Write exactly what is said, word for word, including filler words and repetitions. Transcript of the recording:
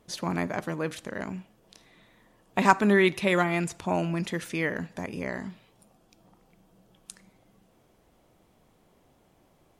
one I've ever lived through. I happened to read Kay Ryan's poem Winter Fear that year.